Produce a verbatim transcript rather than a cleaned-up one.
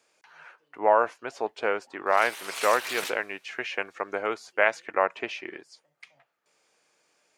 Dwarf mistletoes derive the majority of their nutrition from the host's vascular tissues.